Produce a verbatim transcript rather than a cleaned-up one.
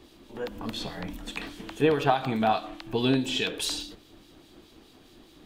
But I'm sorry. That's okay. Today we're talking about balloon ships.